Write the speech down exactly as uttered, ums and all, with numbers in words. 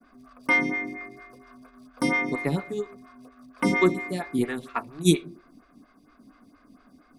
我想要去问一下别的行业。